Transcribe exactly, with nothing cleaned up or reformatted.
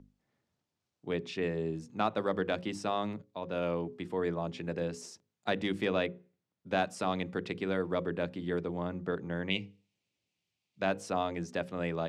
which is not the Rubber Ducky song, although before we launch into this, I do feel like that song in particular, Rubber Ducky, You're the One, Bert and Ernie, that song is definitely like